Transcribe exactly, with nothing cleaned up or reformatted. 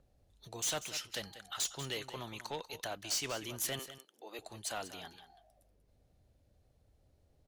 gozatu zuten hazkunde ekonomiko eta bizi baldintzen hobekuntza aldian.